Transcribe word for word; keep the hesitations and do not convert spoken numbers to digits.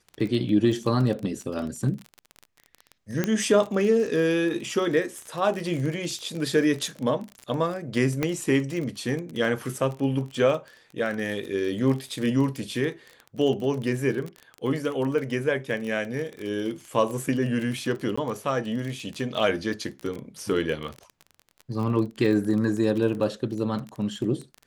Peki yürüyüş falan yapmayı sever misin? Yürüyüş yapmayı e, şöyle sadece yürüyüş için dışarıya çıkmam ama gezmeyi sevdiğim için yani fırsat buldukça yani e, yurt içi ve yurt içi bol bol gezerim. O yüzden oraları gezerken yani e, fazlasıyla yürüyüş yapıyorum ama sadece yürüyüş için ayrıca çıktığım söyleyemem. O zaman o gezdiğimiz yerleri başka bir zaman konuşuruz.